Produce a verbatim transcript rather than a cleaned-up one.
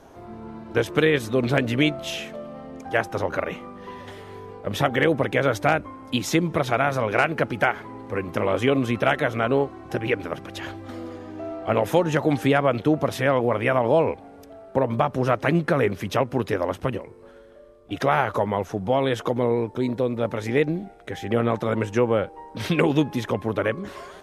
Després d'onze anys i mig, ja estàs al carrer. Em sap greu perquè has estat i sempre seràs el gran capità, però entre lesions i traques, nano, t'havíem de despatxar. En el fons ja confiava en tu per ser el guardià del gol, però em va posar tan calent fitxar el porter de l'Espanyol. I clar, com el futbol és com el Clinton de president, que si n'hi ha un altre de més jove, no ho dubtis que el portarem,